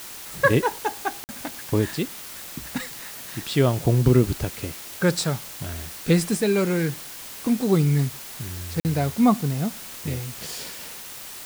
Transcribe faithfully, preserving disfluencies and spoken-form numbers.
네? 뭐였지? 입시왕 공부를 부탁해. 그렇죠. 네. 베스트셀러를 꿈꾸고 있는 음. 저희는 다 꿈만 꾸네요. 네. 네.